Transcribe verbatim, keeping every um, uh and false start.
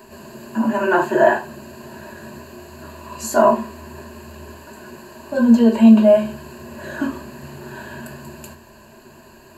I don't have enough for that. So, living through the pain today.